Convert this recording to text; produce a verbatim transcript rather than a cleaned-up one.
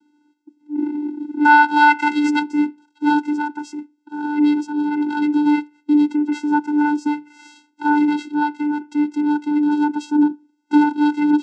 Láka istoty, veľké zápasy, nie je samozrejme Anglii, nie je to zápasy, ale naše veľké, tie veľké zápasy,